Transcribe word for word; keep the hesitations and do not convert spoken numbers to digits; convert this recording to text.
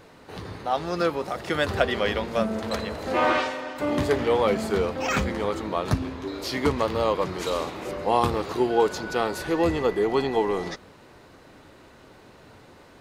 나무늘보 다큐멘터리 뭐 이런 거 하는 거 아니야? 인생 영화 있어요. 인생 영화 좀 많은데 지금 만나러 갑니다. 와, 나 그거 보고 진짜 한 세 번인가 네 번인가 울었는데